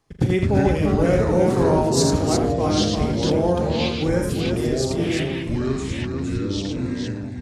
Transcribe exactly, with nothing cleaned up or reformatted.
People in red overalls collect by the door with his